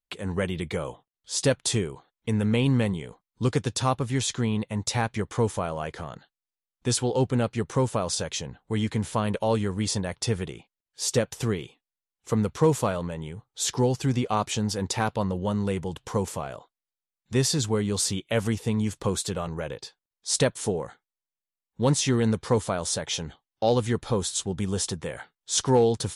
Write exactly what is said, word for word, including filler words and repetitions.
and ready to go. Step two. In the main menu, look at the top of your screen and tap your profile icon. This will open up your profile section where you can find all your recent activity. Step three. From the profile menu, scroll through the options and tap on the one labeled Profile. This is where you'll see everything you've posted on Reddit. Step four. Once you're in the profile section, all of your posts will be listed there. Scroll to